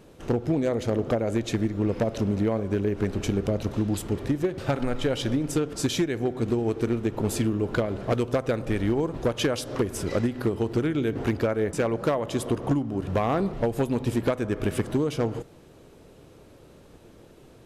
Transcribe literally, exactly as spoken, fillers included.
Propun iarăși alocarea a zece virgulă patru milioane de lei pentru cele patru cluburi sportive, dar în aceeași ședință se și revocă două hotărâri de Consiliul Local adoptate anterior cu aceeași speță, adică hotărârile prin care se alocau acestor cluburi bani au fost notificate de prefectură și au